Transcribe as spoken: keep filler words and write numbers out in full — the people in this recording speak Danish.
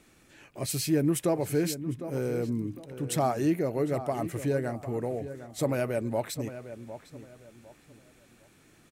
Og så siger jeg, nu stopper festen, nu stopper festen. Øhm, du tager ikke og rykker et barn for fjerde gang på et år, så må jeg være den voksne.